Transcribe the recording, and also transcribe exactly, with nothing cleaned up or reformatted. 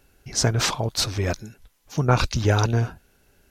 seine Frau zu werden, wonach Diane